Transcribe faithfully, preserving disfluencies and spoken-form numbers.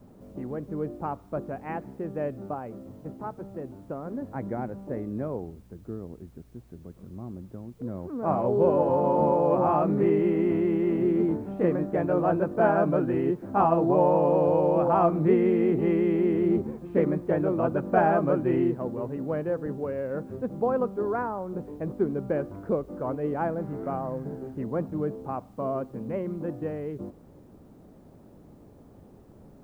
He went to his papa to ask his advice. His papa said, son, I gotta say no. The girl is your sister, but your mama don't know. Oh, woe ah me, shame and scandal on the family. Oh, woe ah me, shame and scandal on the family. Oh, well, he went everywhere. This boy looked around, and soon the best cook on the island he found. He went to his papa to name the day.